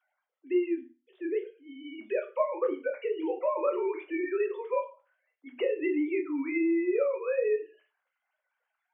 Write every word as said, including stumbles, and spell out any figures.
Mais ce mec, il perd pas en bas, il perd quasiment pas en ballon, je te jure, il est trop fort. Il casse des lignes et tout, et en vrai,